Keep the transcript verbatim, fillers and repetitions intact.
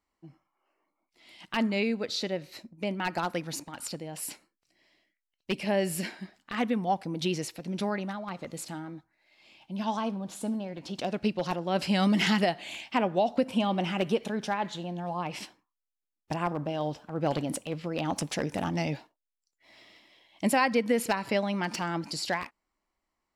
I knew what should have been my godly response to this, because I had been walking with Jesus for the majority of my life at this time. And y'all, I even went to seminary to teach other people how to love him and how to, how to walk with him and how to get through tragedy in their life. But I rebelled. I rebelled against every ounce of truth that I knew. And so I did this by filling my time with distraction.